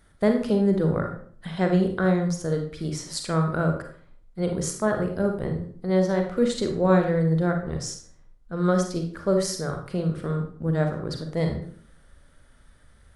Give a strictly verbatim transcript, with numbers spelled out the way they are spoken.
Then came the door, a heavy iron-studded piece of strong oak, and it was slightly open, and as I pushed it wider in the darkness, a musty, close smell came from whatever was within.